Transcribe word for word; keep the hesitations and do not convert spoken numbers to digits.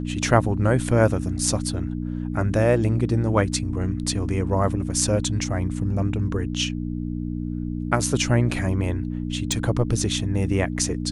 She travelled no further than Sutton, and there lingered in the waiting room till the arrival of a certain train from London Bridge. As the train came in, she took up a position near the exit,